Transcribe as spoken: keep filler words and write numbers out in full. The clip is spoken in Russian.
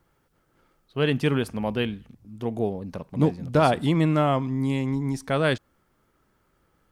Вы ориентировались на модель другого интернет-магазина. Ну да, именно не, не, не сказать,